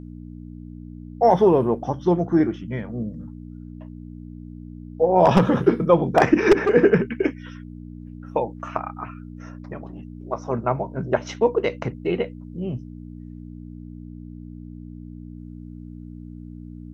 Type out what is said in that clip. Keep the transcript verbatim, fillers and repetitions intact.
ああ、そうだそう、カツオも食えるしね。うん。ああ、飲むんかい。そうか。でもね、まあ、そんなもん、じゃあ、四国で決定で。うん。